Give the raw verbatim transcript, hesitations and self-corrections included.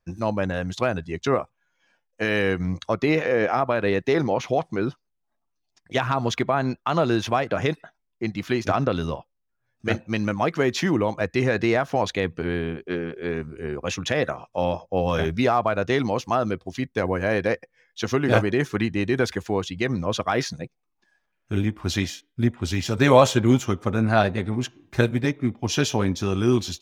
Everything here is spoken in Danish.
når man er administrerende direktør. Øhm, og det øh, arbejder jeg delt med også hårdt med. Jeg har måske bare en anderledes vej derhen, end de fleste ja. andre ledere. Men, ja. men man må ikke være i tvivl om, at det her, det er for at skabe øh, øh, øh, resultater, og, og ja. øh, vi arbejder delt med også meget med profit, der hvor jeg er i dag. Selvfølgelig ja. gør vi det, fordi det er det, der skal få os igennem, også rejsen, ikke? Lige præcis, lige præcis. Og det er jo også et udtryk for den her, jeg kan huske, kaldte vi det ikke en procesorienteret ledelse,